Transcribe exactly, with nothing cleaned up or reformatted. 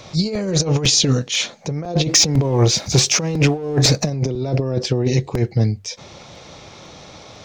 Years of research, the magic symbols, the strange words, and the laboratory equipment.